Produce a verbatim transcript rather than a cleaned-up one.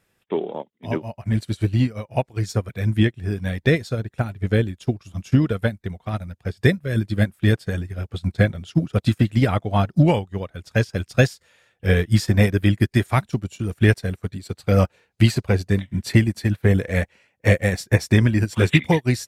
stå om. Og, og, og Niels, hvis vi lige opridser, hvordan virkeligheden er i dag, så er det klart, at ved valget i to tusind og tyve, der vandt demokraterne præsidentvalget, de vandt flertallet i repræsentanternes hus, og de fik lige akkurat uafgjort halvtreds halvtreds øh, i senatet, hvilket de facto betyder flertal, fordi så træder vicepræsidenten til i tilfælde af, af, af, af stemmelighed. Så lad os lige prøve at ridse